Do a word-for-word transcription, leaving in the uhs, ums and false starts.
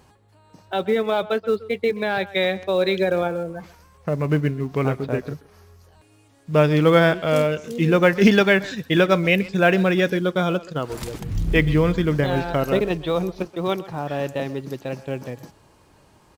अभी हम वापस उसकी टीम में आके हैं, फौरी घर वालों ने। हम अभी भी ऊपर को देख रहे बस। ये लोग ये लोग ये लोग ये लोग का मेन खिलाड़ी मर गया तो ये लोग का हालत खराब हो गया। एक जोन से लोग डैमेज खा रहा है। जोन से जोन खा रहा है डैमेज बेचारा डर डर।